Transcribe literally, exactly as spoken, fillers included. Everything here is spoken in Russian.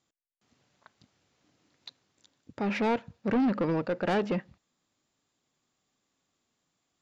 Пожар, рынок в Волгограде.